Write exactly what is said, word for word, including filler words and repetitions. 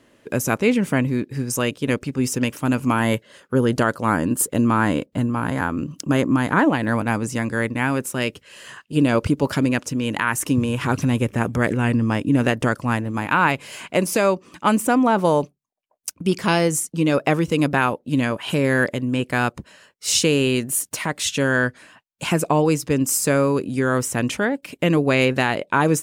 a South Asian friend who who's like, you know, people used to make fun of my really dark lines in my in my um my my eyeliner when I was younger, and now it's like, you know, people coming up to me and asking me, how can I get that bright line in my, you know, that dark line in my eye? And so on some level, because, you know, everything about, you know, hair and makeup, shades, texture has always been so Eurocentric in a way that I was